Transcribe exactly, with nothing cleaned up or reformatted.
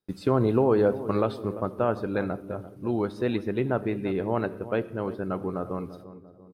Fiktsiooni loojad on lasknud fantaasial lennata, luues sellise linnapildi ja hoonete paiknevuse, nagu nad on.